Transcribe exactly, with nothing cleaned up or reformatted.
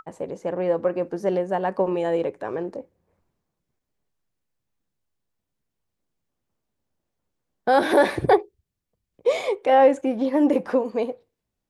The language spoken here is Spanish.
hacer ese ruido porque pues se les da la comida directamente. Ajá, cada vez que quieran de comer.